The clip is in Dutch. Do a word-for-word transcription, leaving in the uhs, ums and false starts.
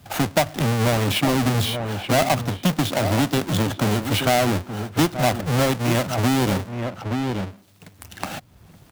verpakt in mooie slogans, waarachter types als Rutte zich kunnen verschuilen. Dit mag nooit meer gebeuren.